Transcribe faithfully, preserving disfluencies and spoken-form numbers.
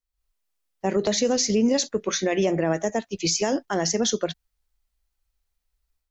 La rotació dels cilindres proporcionarien gravetat artificial en la seva superfície.